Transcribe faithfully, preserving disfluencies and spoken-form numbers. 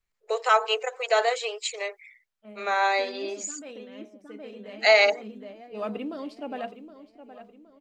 botar alguém pra cuidar da gente, né? É, mas... Tem isso também, né? Você tem ideia, é. ideia, eu abri mão de trabalhar, abri mão de trabalhar, abri mão.